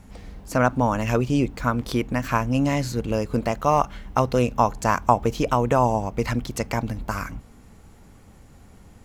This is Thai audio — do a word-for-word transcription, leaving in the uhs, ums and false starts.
สำหรับหมอนะคะวิธีหยุดความคิดนะคะง่ายๆสุดๆเลยคุณแต่ก็เอาตัวเองออกจากออกไปที่ outdoor ไปทำกิจกรรมต่างๆ